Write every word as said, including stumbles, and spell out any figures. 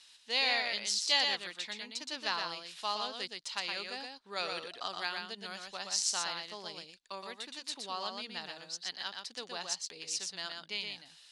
There, instead of returning to the valley, follow the Tioga Road around the northwest side of the lake, over to the Tuolumne Meadows, and up to the west base of Mount Dana.